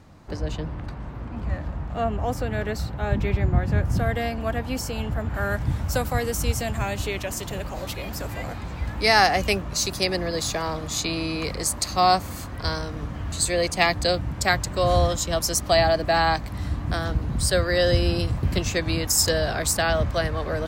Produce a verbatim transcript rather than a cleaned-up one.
position. Okay. Um, also noticed uh, J J Marza starting. What have you seen from her so far this season? How has she adjusted to the college game so far? Yeah, I think she came in really strong. She is tough. Um, she's really tacti- tactical. She helps us play out of the back. Um, so really contributes to our style of play and what we're looking